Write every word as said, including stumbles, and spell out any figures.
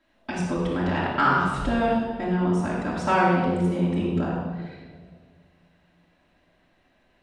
I spoke to my dad after, and I was like, "I'm sorry, I didn't say anything, but"